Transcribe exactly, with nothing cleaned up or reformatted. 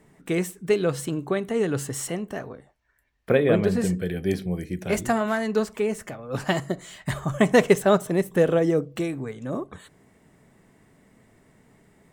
que es de los cincuenta y de los sesenta, güey. Previamente entonces, en periodismo digital. ¿Esta mamada en dos qué es, cabrón? O sea, ahorita que estamos en este rollo, ¿qué, güey, no?